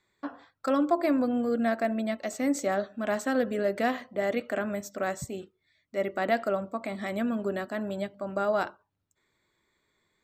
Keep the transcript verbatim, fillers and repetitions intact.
Kelompok yang menggunakan minyak esensial merasa lebih lega dari kram menstruasi daripada kelompok yang hanya menggunakan minyak pembawa.